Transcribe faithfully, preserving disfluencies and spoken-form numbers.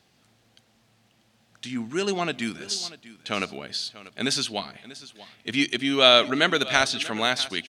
Do you really want to do this? Tone of voice. And this is why. If you, if you uh, remember the passage from last week,